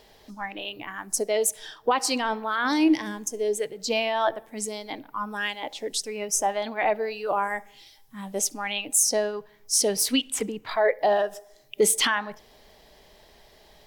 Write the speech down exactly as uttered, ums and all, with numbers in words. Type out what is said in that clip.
morning. Um, to those watching online, um, to those at the jail, at the prison, and online at Church three oh seven, wherever you are uh, this morning, it's so, so sweet to be part of this time with you.